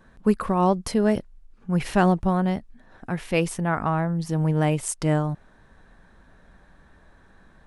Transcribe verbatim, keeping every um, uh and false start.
We crawled to it, we fell upon it, our face in our arms, and we lay still.